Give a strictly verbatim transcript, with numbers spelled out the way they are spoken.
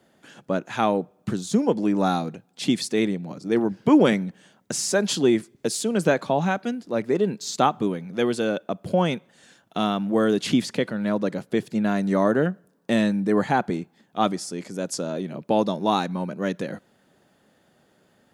but how presumably loud Chief Stadium was. They were booing essentially as soon as that call happened. Like, they didn't stop booing. There was a, a point um, where the Chiefs kicker nailed like a fifty-nine yarder, and they were happy, obviously, because that's a, you know, ball don't lie moment right there.